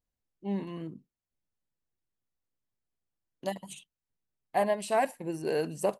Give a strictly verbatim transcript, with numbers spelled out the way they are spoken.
امم. انا مش انا مش عارفه بز- بالظبط